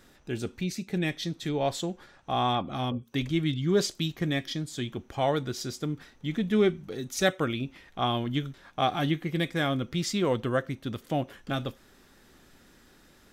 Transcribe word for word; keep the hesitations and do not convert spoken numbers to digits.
There's a P C connection too also. Um, um, they give you U S B connections so you could power the system. You could do it separately. Uh, you, uh, you could connect that on the P C or directly to the phone. Now the